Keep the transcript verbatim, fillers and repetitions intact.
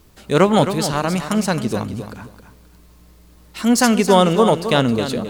여러분 어떻게 사람이 항상 기도합니까? 항상 기도하는 건 어떻게 하는 거죠?